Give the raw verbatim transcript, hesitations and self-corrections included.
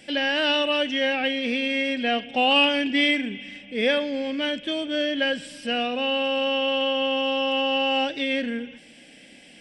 على رجعه لقادر يوم تبلى السرائر